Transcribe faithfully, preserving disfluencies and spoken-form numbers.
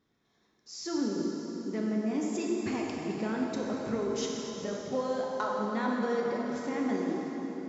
Soon the menacing pack began to approach the poor outnumbered family